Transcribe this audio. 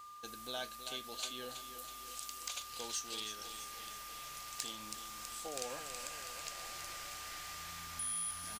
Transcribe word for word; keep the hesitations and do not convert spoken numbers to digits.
The black cable here goes with pin four,